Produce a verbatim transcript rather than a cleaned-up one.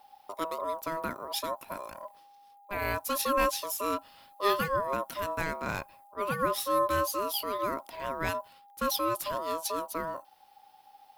在里面中的无限可能。那这些呢，其实也让我们看到了，我认为是应该是所有台湾在数位产业界中